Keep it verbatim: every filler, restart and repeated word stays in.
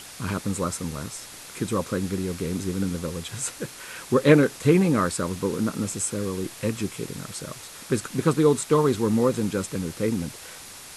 uh, happens less and less. Kids are all playing video games, even in the villages. We're entertaining ourselves, but we're not necessarily educating ourselves. Because the old stories were more than just entertainment.